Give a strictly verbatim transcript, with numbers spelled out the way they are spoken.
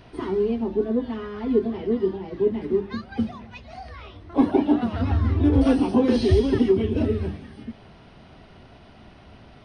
สาวเองขอบคุณนะลูกนะอยู่ตรงไหนลูกอยู่ตรงไหนบนไหนลูกนี่มึงไปถามเขาไปสีมันอยู่ไปเรื่อย